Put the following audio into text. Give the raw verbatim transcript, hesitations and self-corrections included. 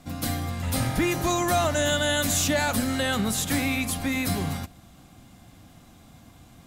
People running and shouting in the streets, people